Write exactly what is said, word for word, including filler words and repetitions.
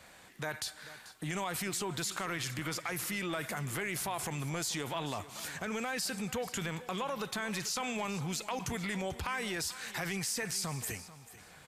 that, you know, I feel so discouraged because I feel like I'm very far from the mercy of Allah. And when I sit and talk to them, a lot of the times it's someone who's outwardly more pious having said something.